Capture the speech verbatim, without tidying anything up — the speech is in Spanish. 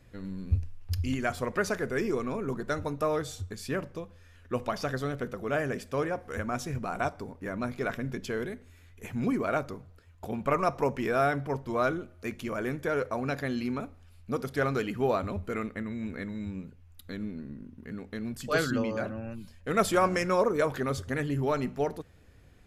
Y la sorpresa que te digo, ¿no? Lo que te han contado es, es cierto. Los paisajes son espectaculares, la historia, además es barato. Y además es que la gente es chévere, es muy barato. Comprar una propiedad en Portugal equivalente a, a una acá en Lima, no te estoy hablando de Lisboa, ¿no? Pero en, en un... En un En, en, en un sitio pueblo, similar. En, un... en una ciudad menor, digamos, que no, que no es Lisboa ni Porto.